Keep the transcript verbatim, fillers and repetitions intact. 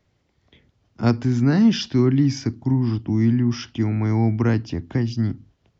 а ты знаешь что алиса кружит у илюшки у моего братья казни